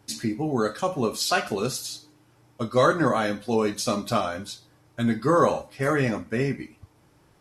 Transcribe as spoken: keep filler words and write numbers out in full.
These people were a couple of cyclists, a gardener I employed sometimes, and a girl carrying a baby.